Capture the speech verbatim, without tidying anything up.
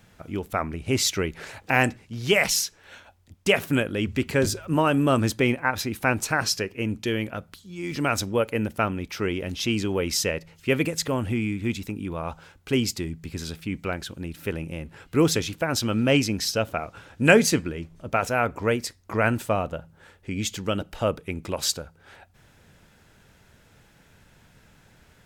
your family history. And yes, definitely, because my mum has been absolutely fantastic in doing a huge amount of work in the family tree, and she's always said, if you ever get to go on who you, who do you think you are, please do, because there's a few blanks that need filling in. But also she found some amazing stuff out, notably about our great grandfather who used to run a pub in Gloucester.